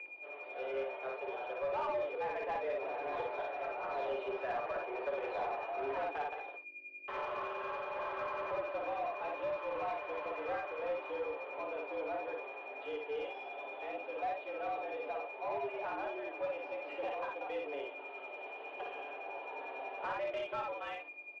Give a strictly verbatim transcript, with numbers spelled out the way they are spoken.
First of all, I just would like to congratulate you on the two hundred G P and to let you know that it's only one hundred twenty-six people to beat me. I didn't make up, Mike.